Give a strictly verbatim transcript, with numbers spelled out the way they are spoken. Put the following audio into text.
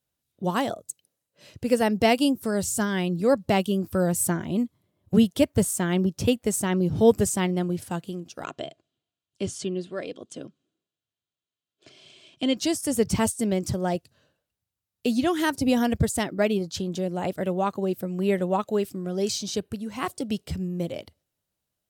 wild because I'm begging for a sign. You're begging for a sign. We get the sign. We take the sign. We hold the sign, and then we fucking drop it as soon as we're able to. And it just is a testament to like, you don't have to be one hundred percent ready to change your life or to walk away from weird or walk away from a relationship, but you have to be committed.